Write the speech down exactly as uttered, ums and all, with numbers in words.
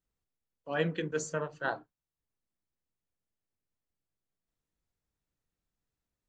اه يمكن ده السبب فعلا.